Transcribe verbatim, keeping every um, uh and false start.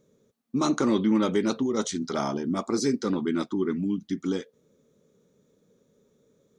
Mancano di una venatura centrale, ma presentano venature multiple